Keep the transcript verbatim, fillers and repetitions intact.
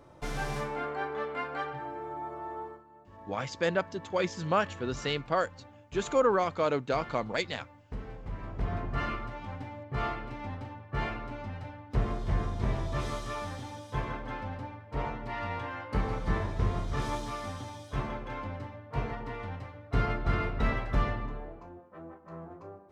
Why spend up to twice as much for the same parts? Just go to rock auto dot com right now.